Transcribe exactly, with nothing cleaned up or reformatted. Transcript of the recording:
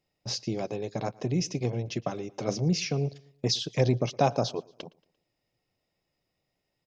estiva delle caratteristiche principali di Transmission è riportata sotto.